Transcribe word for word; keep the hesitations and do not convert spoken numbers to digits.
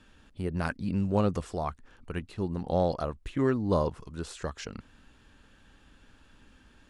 He had not eaten one of the flock, but had killed them all out of pure love of destruction.